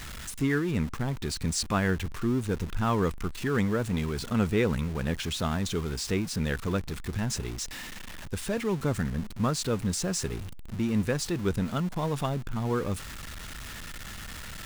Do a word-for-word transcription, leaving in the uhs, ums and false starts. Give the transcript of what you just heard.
Theory and practice conspire to prove that the power of procuring revenue is unavailing when exercised over the states and their collective capacities. The federal government must of necessity be invested with an unqualified power of